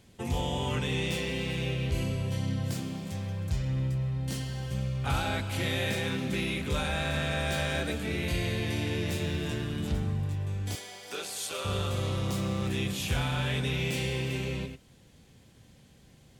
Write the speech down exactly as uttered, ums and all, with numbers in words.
Morning, I can be glad again. The sun is shining.